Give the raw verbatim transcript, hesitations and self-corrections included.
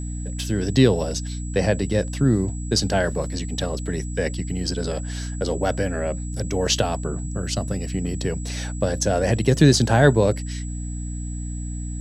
through the deal was they had to get through this entire book. As you can tell, it's pretty thick. You can use it as a as a weapon or a, a doorstop or, or something if you need to. But uh, they had to get through this entire book